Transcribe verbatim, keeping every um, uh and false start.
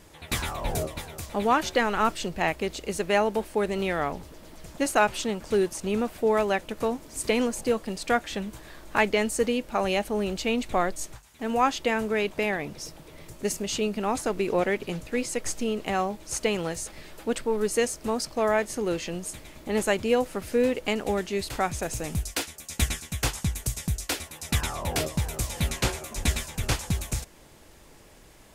A washdown option package is available for the Nero. This option includes NEMA four electrical, stainless steel construction, high-density polyethylene change parts, and washdown grade bearings. This machine can also be ordered in three sixteen L stainless, which will resist most chloride solutions and is ideal for food and or juice processing.